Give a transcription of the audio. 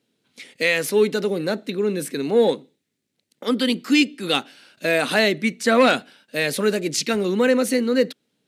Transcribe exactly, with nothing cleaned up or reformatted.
えー、そういったところになってくるんですけども、本当にクイックが、えー、速いピッチャーは、えー、それだけ時間が生まれませんので、